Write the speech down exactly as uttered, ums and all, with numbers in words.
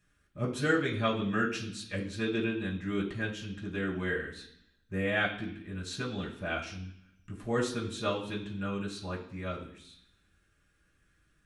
Observing how the merchants exhibited and drew attention to their wares, they acted in a similar fashion to force themselves into notice like the others.